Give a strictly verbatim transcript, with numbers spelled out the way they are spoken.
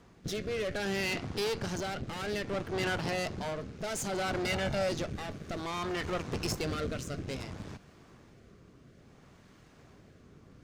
GB data है, एक हज़ार ऑल नेटवर्क मिनट है और दस हज़ार मिनट है जो आप तमाम नेटवर्क पे इस्तेमाल कर सकते हैं।